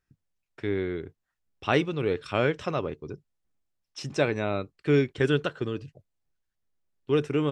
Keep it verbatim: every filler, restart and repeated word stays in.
그 바이브 노래 가을 타나봐 있거든. 진짜 그냥 그 계절 딱 그 노래 들어. 노래 들으면